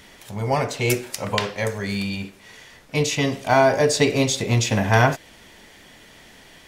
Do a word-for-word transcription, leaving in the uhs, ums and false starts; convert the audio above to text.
And we want to tape about every inch, in, uh, I'd say inch to inch and a half.